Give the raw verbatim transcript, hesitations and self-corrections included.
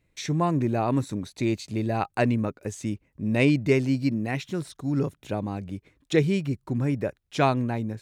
ꯁꯨꯃꯥꯡ ꯂꯤꯂꯥ ꯑꯃꯁꯨꯡ ꯁ꯭ꯇꯦꯖ ꯂꯤꯂꯥ ꯑꯅꯤꯃꯛ ꯑꯁꯤ ꯅꯩ ꯗꯦꯜꯂꯤꯒꯤ ꯅꯦꯁꯅꯦꯜ ꯁ꯭ꯀꯨꯜ ꯑꯣꯐ ꯗ꯭ꯔꯥꯃꯥꯒꯤ ꯆꯍꯤꯒꯤ ꯀꯨꯝꯍꯩꯗ ꯆꯥꯡ ꯅꯥꯏꯅ